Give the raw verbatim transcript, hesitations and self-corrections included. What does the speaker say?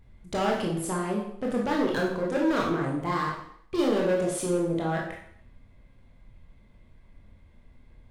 dark inside, but the bunny uncle did not mind that, being able to see in the dark.